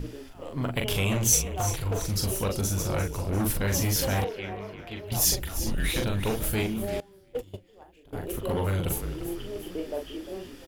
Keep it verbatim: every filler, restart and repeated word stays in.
man erkennt es am Geruch sofort, dass es alkoholfrei ist, weil gewisse Gerüche dann doch fehlen, die stark vergoren werden.